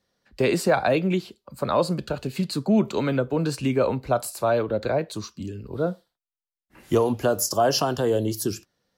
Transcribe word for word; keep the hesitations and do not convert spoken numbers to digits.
der ist ja eigentlich von außen betrachtet viel zu gut, um in der Bundesliga um Platz zwei oder drei zu spielen, oder? Ja, um Platz drei scheint er ja nicht zu spielen.